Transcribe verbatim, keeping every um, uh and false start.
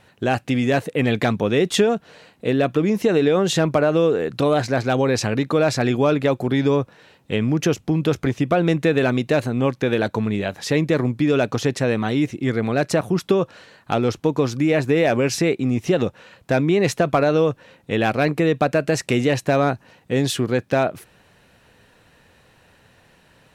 la actividad en el campo. De hecho, en la provincia de León se han parado todas las labores agrícolas, al igual que ha ocurrido en muchos puntos, principalmente de la mitad norte de la comunidad. Se ha interrumpido la cosecha de maíz y remolacha justo a los pocos días de haberse iniciado. También está parado el arranque de patatas, que ya estaba en su recta